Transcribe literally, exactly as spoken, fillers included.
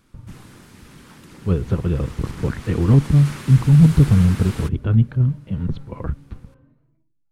Fue desarrollado por Ford Europa en conjunto con la empresa británica M-Sport.